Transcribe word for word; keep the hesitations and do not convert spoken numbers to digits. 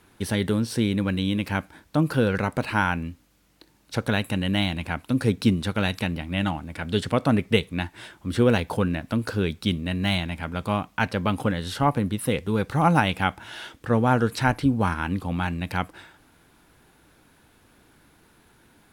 Yes I don't see ในวันนี้นะครับต้องเคยรับประทานช็อกโกแลตกันแน่ๆนะครับต้องเคยกินช็อกโกแลตกันอย่างแน่นอนนะครับโดยเฉพาะตอนเด็กๆนะผมเชื่อว่าหลายคนเนี่ยต้องเคยกินแน่ๆนะครับแล้วก็อาจจะบางคนอาจจะชอบเป็นพิเศษด้วยเพราะอะไรครับเพราะว่ารสชาติที่หวานของมันนะครับ